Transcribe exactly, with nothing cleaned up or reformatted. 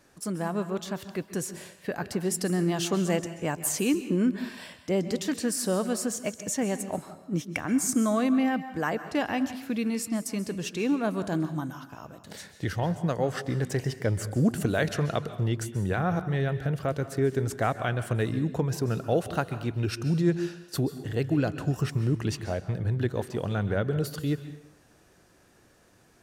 Und Werbewirtschaft gibt es für Aktivistinnen ja schon seit Jahrzehnten. Der Digital Services Act ist ja jetzt auch nicht ganz neu mehr. Bleibt der eigentlich für die nächsten Jahrzehnte bestehen oder wird dann nochmal nachgearbeitet? Die Chancen darauf stehen tatsächlich ganz gut. Vielleicht schon ab nächstem Jahr, hat mir Jan Penfrath erzählt, denn es gab eine von der E U-Kommission in Auftrag gegebene Studie zu regulatorischen Möglichkeiten im Hinblick auf die Online-Werbeindustrie.